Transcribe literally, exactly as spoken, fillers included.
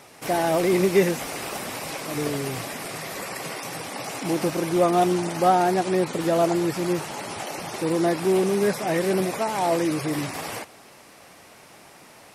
Kali ini guys, aduh, butuh perjuangan banyak nih perjalanan di sini. Turun naik gunung guys, akhirnya nemu kali di sini.